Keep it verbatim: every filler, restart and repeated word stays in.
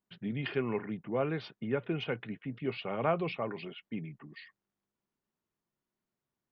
dirigen los rituales y hacen sacrificios sagrados a los espíritus.